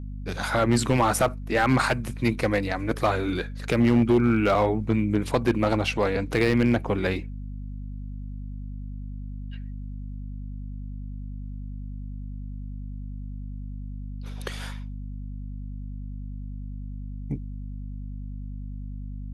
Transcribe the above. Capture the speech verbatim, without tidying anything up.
خميس جمعة سبت يا عم، حد اتنين كمان يا عم، نطلع ال- الكام يوم دول او بن- بنفضي دماغنا شوية. انت جاي منك ولا ايه؟